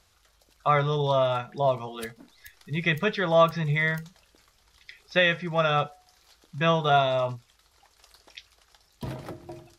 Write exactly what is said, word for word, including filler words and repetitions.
our little uh, log holder. And you can put your logs in here. Say if you want to build um,